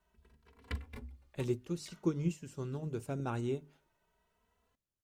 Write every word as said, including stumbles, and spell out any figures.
Elle est aussi connue sous son nom de femme mariée,